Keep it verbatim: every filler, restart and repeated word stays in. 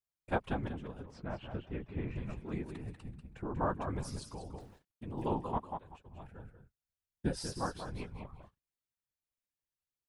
Captain Mitchell had snatched at the occasion of leaving to remark to Missus Gold in a low confidential mutter, "This marks an epoch."